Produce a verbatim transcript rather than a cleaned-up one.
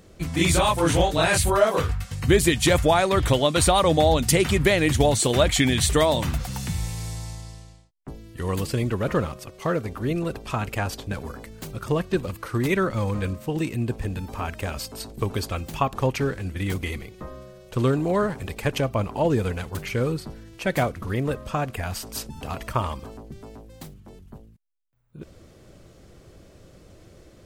These offers won't last forever. Visit Jeff Weiler Columbus Auto Mall and take advantage while selection is strong. You're listening to Retronauts, a part of the Greenlit Podcast Network, a collective of creator-owned and fully independent podcasts focused on pop culture and video gaming. To learn more and to catch up on all the other network shows, check out greenlit podcasts dot com.